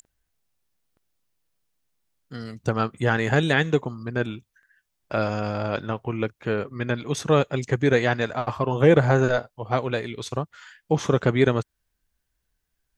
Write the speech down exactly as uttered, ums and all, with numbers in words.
مم، تمام. يعني هل عندكم من ال آه نقول لك آه، من الأسرة الكبيرة، يعني الآخرون غير هذا وهؤلاء الأسرة، أسرة كبيرة